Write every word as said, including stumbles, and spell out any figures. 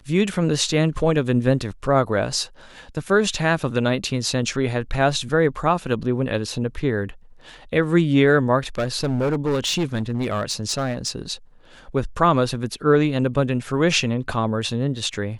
Viewed from the standpoint of inventive progress, the first half of the nineteenth century had passed very profitably when Edison appeared, every year marked by some notable achievement in the arts and sciences, with promise of its early and abundant fruition in commerce and industry.